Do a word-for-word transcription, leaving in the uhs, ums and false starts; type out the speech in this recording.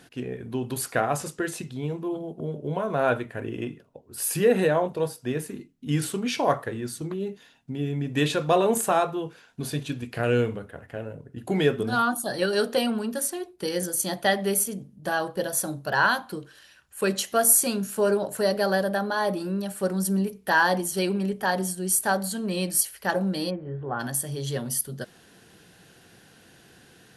que, do- dos caças perseguindo u- uma nave, cara. E se é real um troço desse, isso me choca, isso me, me, me deixa balançado no sentido de caramba, cara, caramba. E com medo, né? Nossa, eu, eu tenho muita certeza, assim, até desse da Operação Prato, foi tipo assim, foram, foi a galera da Marinha, foram os militares, veio militares dos Estados Unidos, ficaram meses lá nessa região estudando.